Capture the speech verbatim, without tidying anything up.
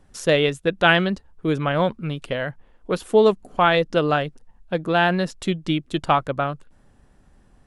say is that Diamond, who is my only care, was full of quiet delight, a gladness too deep to talk about.